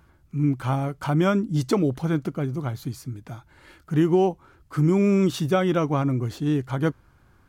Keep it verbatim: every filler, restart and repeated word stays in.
음, 가, 가면 이 점 오 퍼센트까지도 갈 수 있습니다. 그리고 금융시장이라고 하는 것이 가격